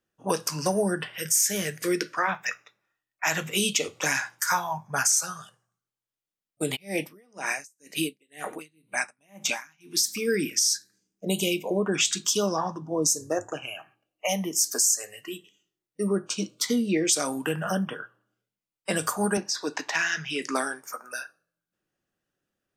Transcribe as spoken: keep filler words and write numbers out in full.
what the Lord had said through the prophet. Out of Egypt I called my son. When Herod realized that he had been outwitted by the Magi, he was furious, and he gave orders to kill all the boys in Bethlehem and its vicinity who were t- two years old and under, in accordance with the time he had learned from the